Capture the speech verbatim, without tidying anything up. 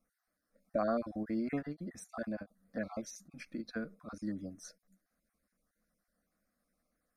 Barueri ist eine der reichsten Städte Brasiliens.